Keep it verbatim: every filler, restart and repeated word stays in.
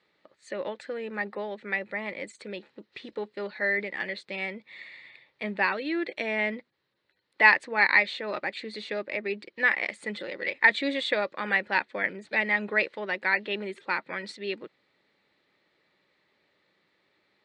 So ultimately, my goal for my brand is to make people feel heard and understand and valued, and that's why I show up. I choose to show up every day, not essentially every day. I choose to show up on my platforms, and I'm grateful that God gave me these platforms to be able to